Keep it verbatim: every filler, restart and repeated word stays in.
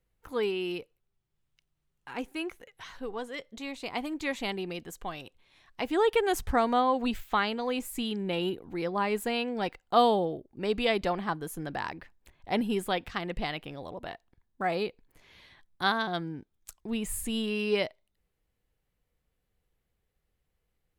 I think, who was it? Dear Shandy. I think Dear Shandy made this point. I feel like in this promo, we finally see Nate realizing, like, oh, maybe I don't have this in the bag. And he's, like, kind of panicking a little bit, right? Um, we see